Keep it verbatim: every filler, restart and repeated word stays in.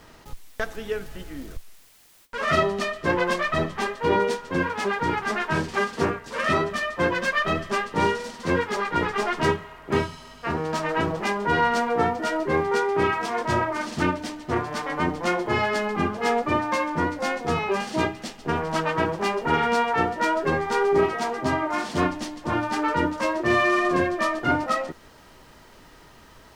Quatrième figure.